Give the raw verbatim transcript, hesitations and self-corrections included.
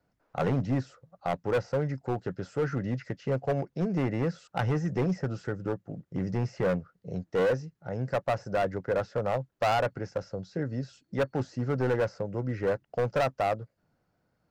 Além disso, a apuração indicou que a pessoa jurídica tinha como endereço a residência do servidor público, evidenciando, em tese, a incapacidade operacional para a prestação do serviço e a possível delegação do objeto contratado